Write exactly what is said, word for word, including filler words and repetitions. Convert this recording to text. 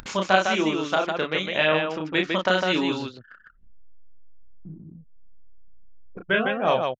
fantasioso, sabe? Também é um filme bem fantasioso. Bem legal.